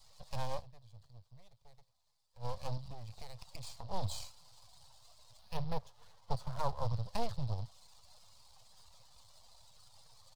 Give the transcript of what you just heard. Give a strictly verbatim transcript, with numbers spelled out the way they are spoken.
Uh, dit is een gereformeerde kerk. Uh, en deze kerk is van ons. En met dat verhaal over het eigendom